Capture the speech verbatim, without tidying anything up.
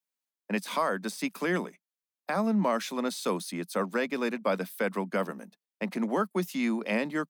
and it's hard to see clearly. Allen Marshall and Associates are regulated by the federal government and can work with you and your